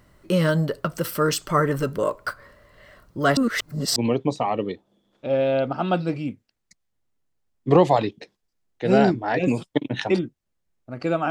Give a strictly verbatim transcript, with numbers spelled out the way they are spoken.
End of the first part of the book. Let's جمهورية مصر العربية. آه محمد نجيب. برافو عليك كده، مم. معاك نصين من خمسة. انا كده معاك